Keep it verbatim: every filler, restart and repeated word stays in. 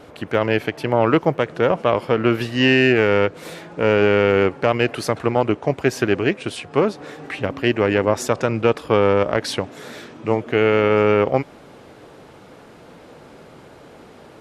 qui permet effectivement le compacteur. Par levier euh, euh, permet tout simplement de compresser les briques, je suppose. Puis après, il doit y avoir certaines d'autres euh, actions. Donc, euh, on